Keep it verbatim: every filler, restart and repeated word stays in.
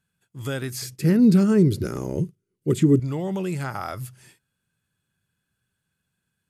that it's ten times now what you would normally have